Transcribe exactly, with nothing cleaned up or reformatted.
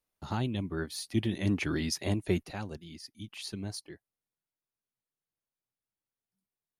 a high number of student injuries and fatalities each semester.